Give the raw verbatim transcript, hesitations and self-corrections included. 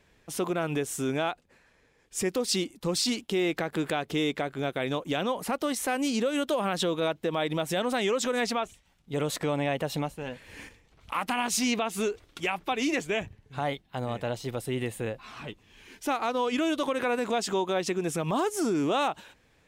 早速なんですが、瀬戸市都市計画課計画係の矢野聡さんにいろいろとお話を伺ってまいります。矢野さん、よろしくお願いします。よろしくお願いいたします。新しいバス、やっぱりいいですね。はい、あの新しいバスいいです。はい、さあ、あのいろいろとこれからね詳しくお伺いしていくんですが、まずは